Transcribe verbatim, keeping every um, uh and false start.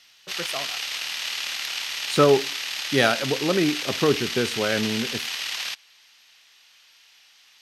persona. So, yeah, let me approach it this way. I mean, if